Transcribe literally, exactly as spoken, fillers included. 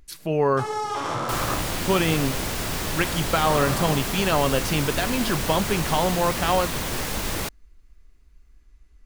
for putting Ricky Fowler and Tony Finau on that team, but that means you're bumping Collin Morikawa